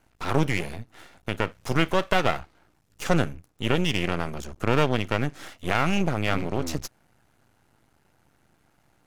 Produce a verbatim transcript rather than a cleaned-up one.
바로 뒤에 그러니까 불을 껐다가 켜는 이런 일이 일어난 거죠. 그러다 보니까는 양방향으로 음. 채